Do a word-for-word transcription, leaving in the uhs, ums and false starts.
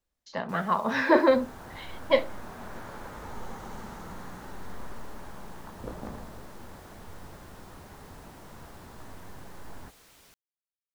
的，蛮好。